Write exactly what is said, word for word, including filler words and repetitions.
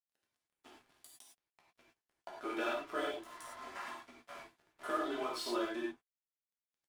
Go down and pray. Currently what's selected